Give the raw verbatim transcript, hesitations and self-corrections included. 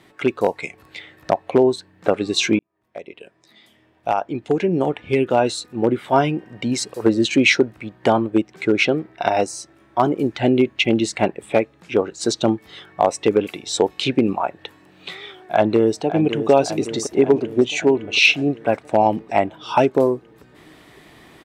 Click OK. Now close the registry editor. Uh, important note here guys, modifying these registry should be done with caution, as unintended changes can affect your system uh, stability, so keep in mind. And uh, step number two guys is disable the virtual machine platform and hyper